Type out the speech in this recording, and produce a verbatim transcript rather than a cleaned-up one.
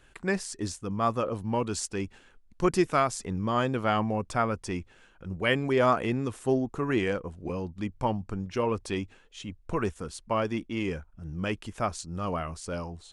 Meekness is the mother of modesty, putteth us in mind of our mortality, and when we are in the full career of worldly pomp and jollity, she putteth us by the ear, and maketh us know ourselves.